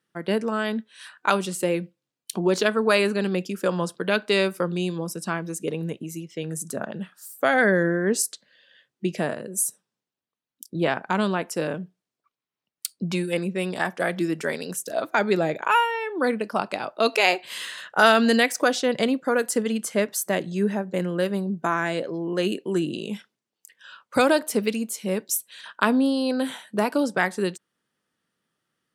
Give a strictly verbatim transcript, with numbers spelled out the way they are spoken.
our deadline. I would just say whichever way is going to make you feel most productive. For me, most of the times, it's getting the easy things done first, because yeah, I don't like to do anything after I do the draining stuff. I'd be like, I'm ready to clock out. Okay. Um, the next question, any productivity tips that you have been living by lately? Productivity tips. I mean, that goes back to the